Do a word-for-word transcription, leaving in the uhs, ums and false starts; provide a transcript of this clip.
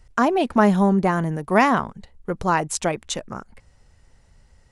"I make my home down in the ground," replied Striped Chipmunk.